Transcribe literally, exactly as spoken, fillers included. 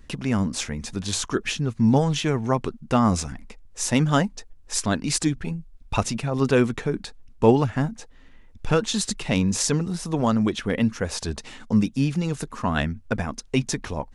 arguably answering to the description of Monsieur Robert Darzac. Same height, slightly stooping, putty-coloured overcoat, bowler hat, purchased a cane similar to the one in which we're interested on the evening of the crime about eight o'clock